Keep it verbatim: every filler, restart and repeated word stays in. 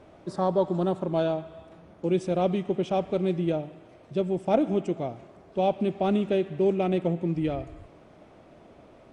सहाबा को मना फरमाया और इस अराबी को पेशाब करने दिया। जब वो फारिग हो चुका तो आपने पानी का एक डोल लाने का हुक्म दिया।